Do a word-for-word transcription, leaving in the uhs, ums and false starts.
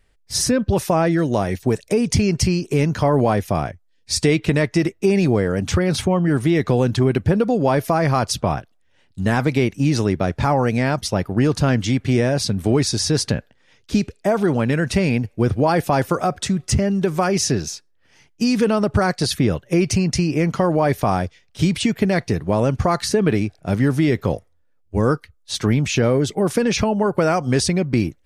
Simplify your life with A T and T in-car Wi-Fi. Stay connected anywhere and transform your vehicle into a dependable Wi-Fi hotspot. Navigate easily by powering apps like real-time G P S and voice assistant. Keep everyone entertained with Wi-Fi for up to ten devices. Even on the practice field, A T and T in-car Wi-Fi keeps you connected while in proximity of your vehicle. Work, stream shows, or finish homework without missing a beat.